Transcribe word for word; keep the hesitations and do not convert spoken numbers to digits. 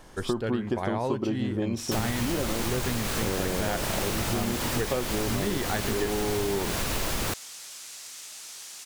We're studying biology and science and living and things like that. Um, with me, I think it's